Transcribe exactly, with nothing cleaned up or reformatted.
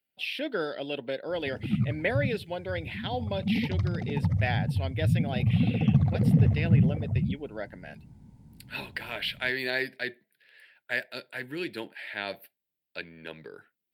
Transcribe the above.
sugar a little bit earlier, and Mary is wondering how much sugar is bad. So I'm guessing, like, what's the daily limit that you would recommend? Oh gosh, I mean, I I I I really don't have a number.